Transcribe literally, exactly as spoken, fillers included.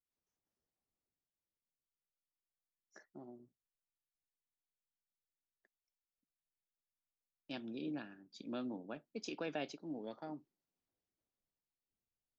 Ờ. Em nghĩ là chị mơ ngủ ấy. Thế chị quay về chị có ngủ được không?